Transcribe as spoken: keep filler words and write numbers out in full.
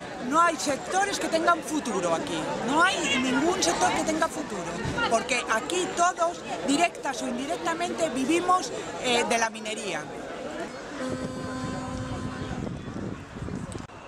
No hay sectores que tengan futuro aquí, no hay ningún sector que tenga futuro, porque aquí todos, directas o indirectamente, vivimos eh, de la minería.